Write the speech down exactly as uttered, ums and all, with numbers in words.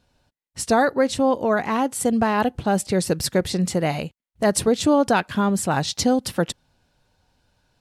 Start Ritual or add Synbiotic Plus to your subscription today. That's ritual.com slash tilt for